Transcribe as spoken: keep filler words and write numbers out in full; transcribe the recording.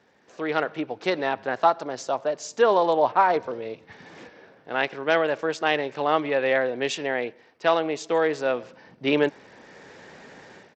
three hundred people kidnapped, and I thought to myself, that's still a little high for me. And I can remember that first night in Colombia there, the missionary telling me stories of demons.